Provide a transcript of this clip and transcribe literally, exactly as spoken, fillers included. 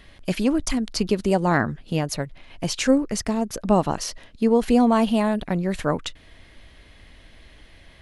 "If you attempt to give the alarm," he answered, "as true as God's above us, you will feel my hand on your throat."